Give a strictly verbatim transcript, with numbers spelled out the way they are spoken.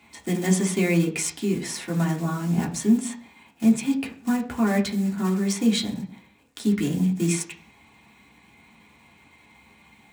the necessary excuse for my long absence and take my part in the conversation, keeping these